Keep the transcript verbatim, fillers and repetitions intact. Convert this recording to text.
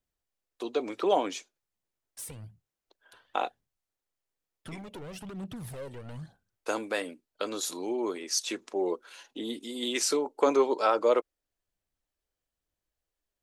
Tudo é muito longe. Sim. Ah, tudo muito longe, tudo muito velho, né? Também. Anos-luz, tipo... E, e isso, quando agora